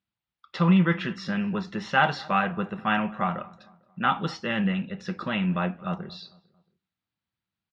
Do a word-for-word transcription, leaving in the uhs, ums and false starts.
Tony Richardson was dissatisfied with the final product, notwithstanding its acclaim by others.